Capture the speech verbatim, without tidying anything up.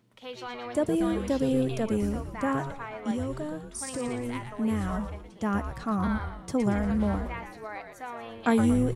w w w dot yoga story now dot com to learn more. Are you